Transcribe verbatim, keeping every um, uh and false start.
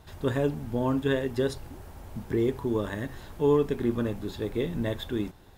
तो has bond जो है जस्ट ब्रेक हुआ है और तकरीबन एक दूसरे के नेक्स्ट टू